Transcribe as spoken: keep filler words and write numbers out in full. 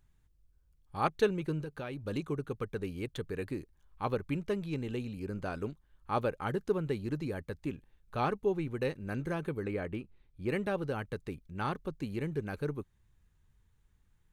ஆற்றல் மிகுந்த காய் பலி கொடுக்கப்பட்டதை ஏற்ற பிறகு அவர் பின்தங்கிய நிலையில் இருந்தாலும், அவர் அடுத்து வந்த இறுதி ஆட்டத்தில் கார்போவை விட நன்றாக விளையாடி இரண்டாவது ஆட்டத்தை நாற்பத்து இரண்டு நகர்வு.